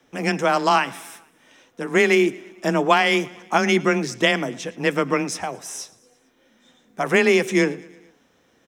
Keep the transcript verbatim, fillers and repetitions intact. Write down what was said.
into our life that really, in a way, only brings damage. It never brings health. But really, if you